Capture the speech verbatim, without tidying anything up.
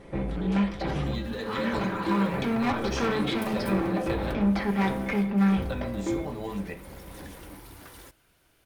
Into that good night.